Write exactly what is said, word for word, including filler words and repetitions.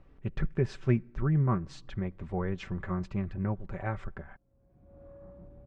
It took this fleet three months to make the voyage from Constantinople to Africa.